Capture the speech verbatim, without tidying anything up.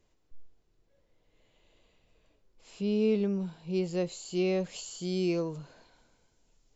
фильм изо всех сил